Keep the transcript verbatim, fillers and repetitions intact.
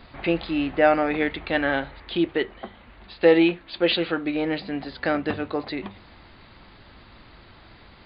pinky down over here to kind of keep it steady, especially for beginners, since it's kind of difficult to